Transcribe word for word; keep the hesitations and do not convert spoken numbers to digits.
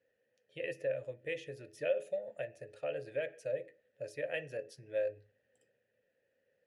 Hier ist der Europäische Sozialfonds ein zentrales Werkzeug, das wir einsetzen werden.